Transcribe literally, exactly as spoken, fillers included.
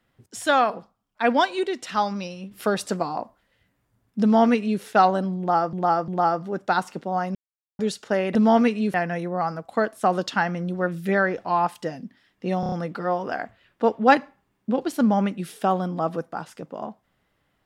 So I want you to tell me, first of all, the moment you fell in love, love, love with basketball. I know others played. The moment you, I know you were on the courts all the time and you were very often the only girl there. But what, what was the moment you fell in love with basketball?